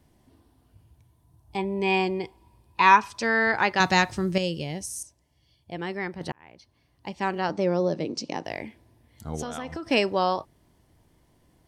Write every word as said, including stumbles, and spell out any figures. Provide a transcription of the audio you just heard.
And then after I got back from Vegas and my grandpa died, I found out they were living together. Oh, so wow. I was like, okay, well,